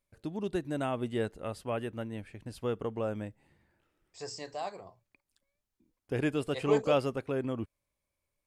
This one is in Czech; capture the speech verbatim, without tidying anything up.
Tak to budu teď nenávidět a svádět na ně všechny svoje problémy. Přesně tak, no. Tehdy to stačilo jako ukázat to... takhle jednoduše.